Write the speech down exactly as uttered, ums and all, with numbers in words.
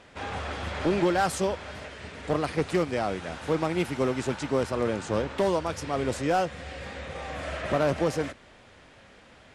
Un golazo por la gestión de Ávila. Fue magnífico lo que hizo el chico de San Lorenzo, ¿eh? Todo a máxima velocidad para después...